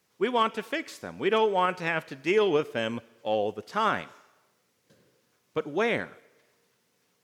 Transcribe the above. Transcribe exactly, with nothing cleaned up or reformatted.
We want to fix them. We don't want to have to deal with them all the time. But where?